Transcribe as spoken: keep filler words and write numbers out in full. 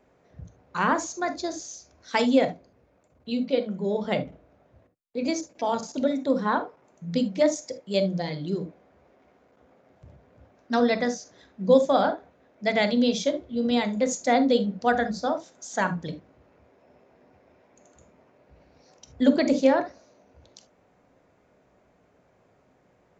as much as higher you can go ahead, it is possible to have biggest n value. Now let us go for that animation. You may understand the importance of sampling. Look at here.